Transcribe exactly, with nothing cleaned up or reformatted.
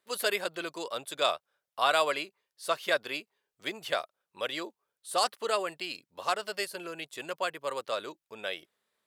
తూర్పు సరిహద్దులకు అంచుగా ఆరావళి, సహ్యాద్రి, వింధ్య మరియు సాత్పురా వంటి భారతదేశంలోని చిన్నపాటి పర్వతాలు ఉన్నాయి.